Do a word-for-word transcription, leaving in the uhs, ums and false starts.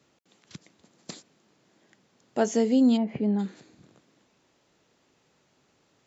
позови не афину